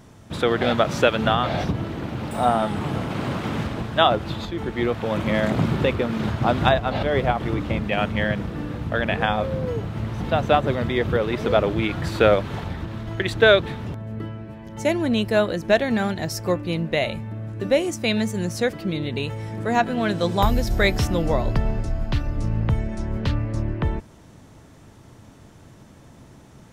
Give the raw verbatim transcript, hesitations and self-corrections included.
So we're doing about seven knots. Um, no, it's super beautiful in here. I'm thinking, I'm, I, I'm very happy we came down here, and we're gonna have, it sounds like we're gonna be here for at least about a week, so pretty stoked. San Juanico is better known as Scorpion Bay. The bay is famous in the surf community for having one of the longest breaks in the world.